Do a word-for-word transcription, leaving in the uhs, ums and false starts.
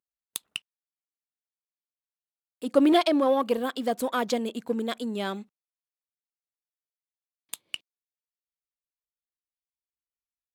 ikũmi na ĩmwe wongerera ithatũ anja nĩ ikũmi na inya.